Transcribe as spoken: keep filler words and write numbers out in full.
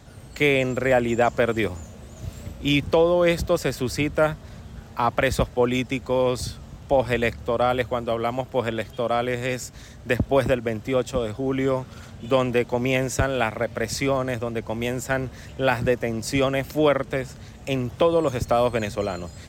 que en realidad perdió. Y todo esto se suscita a presos políticos postelectorales. Cuando hablamos postelectorales es después del veintiocho de julio, donde comienzan las represiones, donde comienzan las detenciones fuertes en todos los estados venezolanos.